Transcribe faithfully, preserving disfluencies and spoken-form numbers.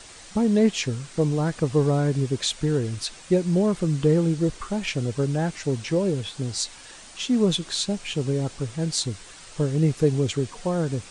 by nature from lack of variety of experience, yet more from daily repression of her natural joyousness, she was exceptionally apprehensive where anything was required of